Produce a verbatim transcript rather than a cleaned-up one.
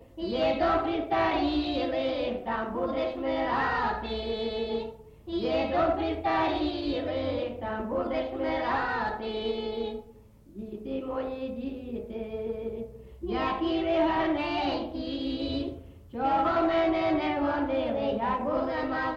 Є дом пристарілих, там будеш вмирати. Є дом пристарілих, там будеш вмирати. Діти мої, діти, які ви гарненькі, чого мене не водили, як були